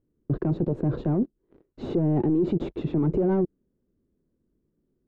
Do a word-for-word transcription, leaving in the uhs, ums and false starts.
מחקר שאתה עושה עכשיו, שאני אישית כששמעתי עליו,